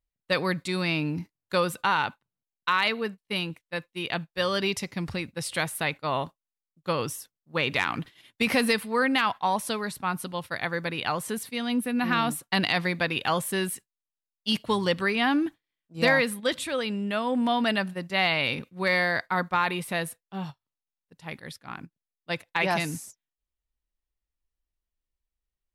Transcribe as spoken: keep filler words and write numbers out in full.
that we're doing goes up, I would think that the ability to complete the stress cycle goes way down. Because if we're now also responsible for everybody else's feelings in the mm. house and everybody else's equilibrium, yeah. there is literally no moment of the day where our body says, oh, the tiger's gone. Like I yes. can,